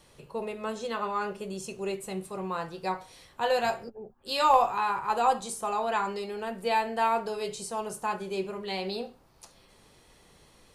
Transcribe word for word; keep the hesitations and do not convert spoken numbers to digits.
E come immaginavo anche di sicurezza informatica. Allora, io a- ad oggi sto lavorando in un'azienda dove ci sono stati dei problemi